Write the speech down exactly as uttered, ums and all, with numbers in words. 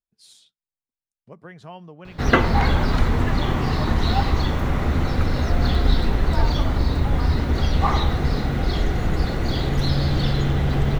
What brings home the winning?